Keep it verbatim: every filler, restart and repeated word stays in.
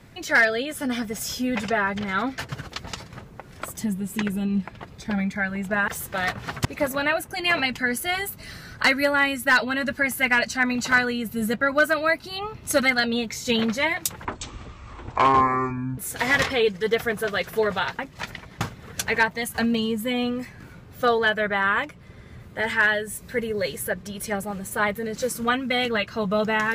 Charlie's, and I have this huge bag now. It's 'tis the season, Charming Charlie's bags, but because when I was cleaning out my purses, I realized that one of the purses I got at Charming Charlie's, the zipper wasn't working, so they let me exchange it. Um, I had to pay the difference of like four bucks. I got this amazing faux leather bag that has pretty lace-up details on the sides, and it's just one big like hobo bag.